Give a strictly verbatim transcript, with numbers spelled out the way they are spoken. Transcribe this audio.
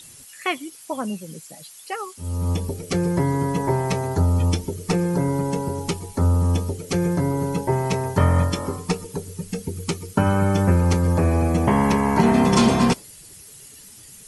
très vite pour un nouveau message. Ciao!